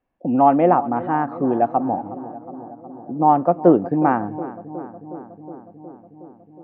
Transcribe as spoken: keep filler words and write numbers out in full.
ผมนอนไม่หลับมาห้าคืนแล้วครับหมอนอนก็ตื่นขึ้นมา